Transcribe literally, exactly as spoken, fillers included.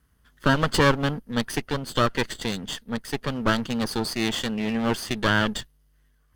Former Chairman, Mexican Stock Exchange, Mexican Banking Association, Universidad